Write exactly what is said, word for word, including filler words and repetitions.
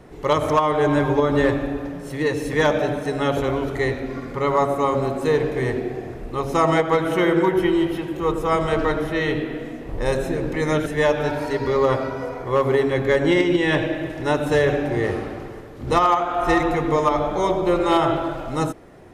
прославленной в лоне святости нашей Русской Православной Церкви. Но самое большое мученичество, самые большие э, приношения святости было во время гонения на церкви. Да, церковь была отдана на